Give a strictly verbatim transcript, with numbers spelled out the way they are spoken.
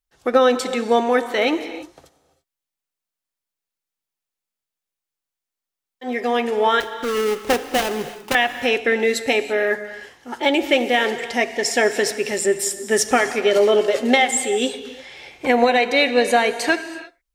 We're going to do one more thing. And you're going to want to put some scrap paper, newspaper, uh, anything down to protect the surface because it's this part could get a little bit messy. And what I did was I took